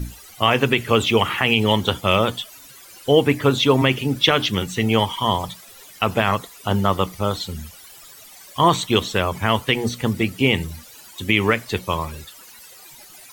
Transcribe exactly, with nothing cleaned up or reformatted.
either because you're hanging on to hurt or because you're making judgments in your heart about another person. Ask yourself how things can begin to be rectified.